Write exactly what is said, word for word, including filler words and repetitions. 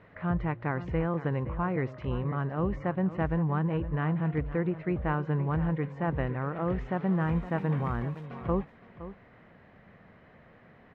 Contact our sales and inquires team on zero seven seven one eight nine three three one zero seven or zero seven nine seven one, zero